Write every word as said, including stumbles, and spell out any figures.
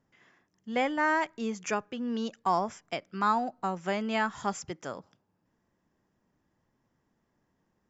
Lella is dropping me off at Mount Alvernia Hospital